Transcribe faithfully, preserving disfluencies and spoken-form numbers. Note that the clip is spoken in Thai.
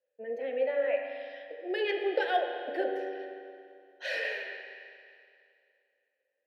มันใช้ไม่ได้ไม่งั้นคุณก็เอาคือ